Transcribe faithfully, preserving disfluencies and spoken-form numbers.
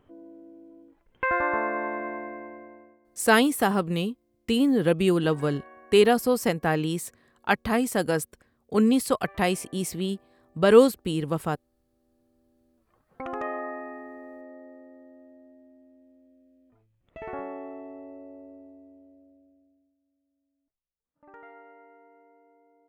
سائیں صاحب نے تین ربیع الاول تیرہ سو سینتالیس اٹھایس اگست انیس سو اٹھایس عیسوی بروز پیر وفات